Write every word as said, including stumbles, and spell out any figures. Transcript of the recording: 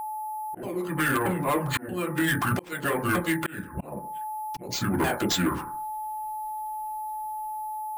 Oh, look at me, I'm, I'm Joel D. People think I'm the M V P. Well, let's see what happens here.